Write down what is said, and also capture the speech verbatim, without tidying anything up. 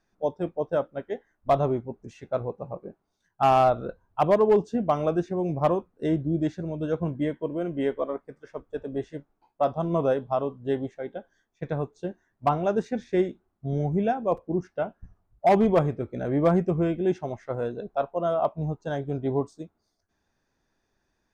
পথে পথে আপনাকে বাধা বিপত্তির শিকার হতে হবে। আর আবারও বলছি, বাংলাদেশ এবং ভারত এই দুই দেশের মধ্যে যখন বিয়ে করবেন, বিয়ে করার ক্ষেত্রে সবচেয়ে বেশি প্রাধান্য দেয় ভারত যে বিষয়টা, সেটা হচ্ছে বাংলাদেশের সেই মহিলা বা পুরুষটা অবিবাহিত কিনা। বিবাহিত হয়ে গেলেই সমস্যা হয়ে যায়। তারপর আপনি হচ্ছেন একজন ডিভোর্সি,